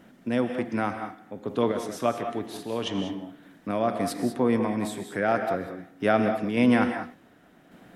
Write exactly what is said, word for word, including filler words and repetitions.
neupitna, oko toga se svaki put složimo na ovakvim skupovima, oni su kreator javnog mijenja.